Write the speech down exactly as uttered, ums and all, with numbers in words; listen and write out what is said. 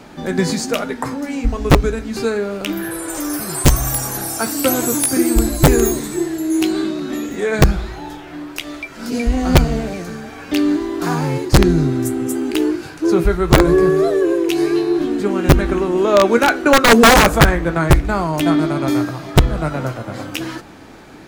And then she started to cream a little bit, and you say, uh, I'd rather be with you. Yeah. Yeah. Uh, I do. So if everybody can join and make a little love. We're not doing the war thing tonight. No, no, no, no, no, no, no. No, no, no, no, no, no.